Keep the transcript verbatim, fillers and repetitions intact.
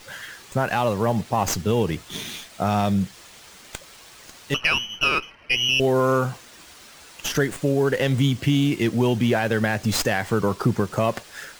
it's not out of the realm of possibility. Um, more straightforward M V P, it will be either Matthew Stafford or Cooper Kupp.